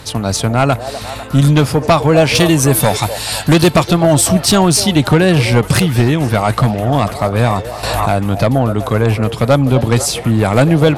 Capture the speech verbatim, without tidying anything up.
nationale. Il ne faut pas relâcher les efforts. Le département soutient aussi les collèges privés. On verra comment, à travers euh, notamment le collège Notre-Dame de Bressuire. La nouvelle